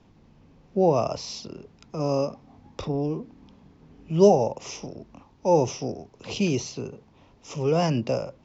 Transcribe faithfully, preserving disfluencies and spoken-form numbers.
沃斯呃普洛夫 of his friend